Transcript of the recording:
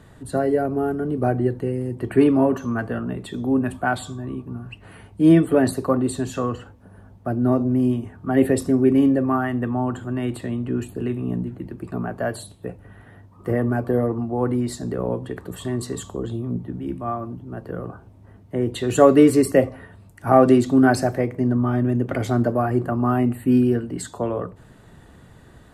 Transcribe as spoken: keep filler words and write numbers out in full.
Saya manoni badiate the dream also matter nature, goodness, passion, and ignorance. Influence the conditions also, but not me. Manifesting within the mind, the modes of nature induce the living entity to become attached to the, their material bodies and the object of senses, causing him to be bound to material nature. So this is the how these gunas affect in the mind when the prasanta vahita mind field is colored.